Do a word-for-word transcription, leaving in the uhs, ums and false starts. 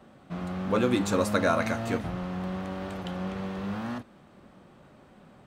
Voglio vincerla sta gara, cacchio.